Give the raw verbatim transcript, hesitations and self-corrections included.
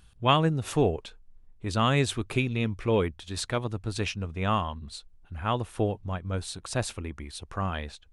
While in the fort, his eyes were keenly employed to discover the position of the arms and how the fort might most successfully be surprised.